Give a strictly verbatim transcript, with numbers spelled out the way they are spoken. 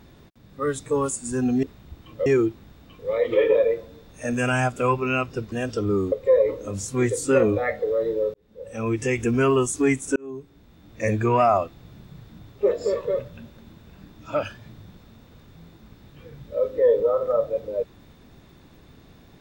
First chorus is in the mute. Right, hey, Daddy. And then I have to open it up to an interlude okay. of Sweet Sue. Back to where you were before. And we take the middle of Sweet Sue and go out. Yes. Okay, round about that night.